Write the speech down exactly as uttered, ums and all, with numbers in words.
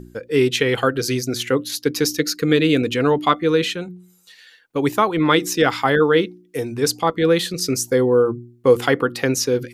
the A H A Heart Disease and Stroke Statistics Committee in the general population. But we thought we might see a higher rate in this population since they were both hypertensive